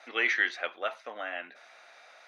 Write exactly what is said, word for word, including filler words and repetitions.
Glaciers have left the land.